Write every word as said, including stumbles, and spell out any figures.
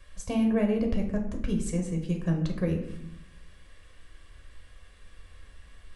Stand ready to pick up the pieces if you come to grief.